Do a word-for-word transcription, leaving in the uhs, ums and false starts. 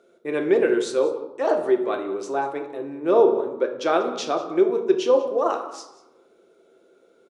In a minute or so, everybody was laughing, and no one but Johnny Chuck knew what the joke was.